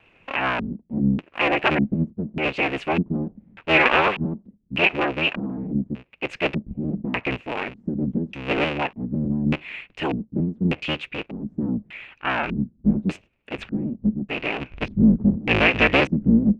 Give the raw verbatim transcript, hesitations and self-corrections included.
Um, I like on the share this one. We're all get where we are. It's good to back and forth. It's really what to teach people. Um, it's great. They do. And like they're just